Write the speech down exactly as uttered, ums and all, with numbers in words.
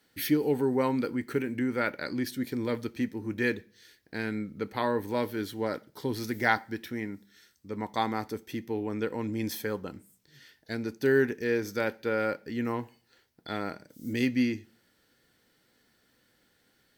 we feel overwhelmed that we couldn't do that, at least we can love the people who did. And the power of love is what closes the gap between the maqamat of people when their own means failed them. And the third is that, uh, you know, uh, maybe